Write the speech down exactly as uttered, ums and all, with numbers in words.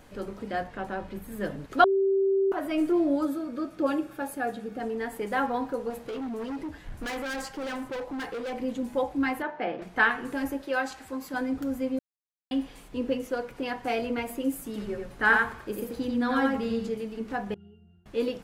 todo o cuidado que ela tava precisando. Bom, fazendo uso do tônico facial de vitamina C da Avon, que eu gostei muito, mas eu acho que ele é um pouco, ele agride um pouco mais a pele, tá? Então esse aqui eu acho que funciona inclusive bem em pessoa que tem a pele mais sensível, tá? Esse aqui não agride, ele limpa bem, ele